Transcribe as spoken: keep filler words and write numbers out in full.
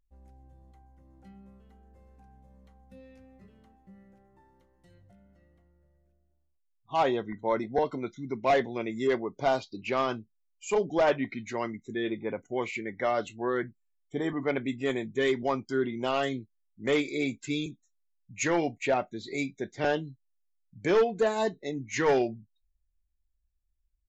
Hi everybody, welcome to Through the Bible in a Year with Pastor John. So glad you could join me today to get a portion of God's Word. Today we're going to begin in day one thirty-nine, May eighteenth, Job chapters eight to ten. Bildad and Job